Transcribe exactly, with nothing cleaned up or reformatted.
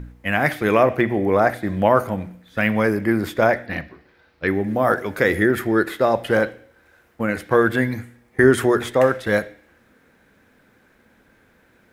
And actually, a lot of people will actually mark them same way they do the stack tamper. They will mark, okay, here's where it stops at when it's purging. Here's where it starts at.